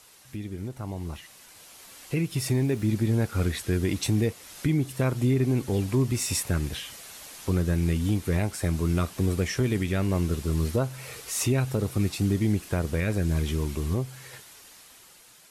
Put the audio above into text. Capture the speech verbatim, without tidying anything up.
birbirini tamamlar. Her ikisinin de birbirine karıştığı ve içinde bir miktar diğerinin olduğu bir sistemdir. Bu nedenle Yin ve Yang sembolünü aklımızda şöyle bir canlandırdığımızda siyah tarafın içinde bir miktar beyaz enerji olduğunu,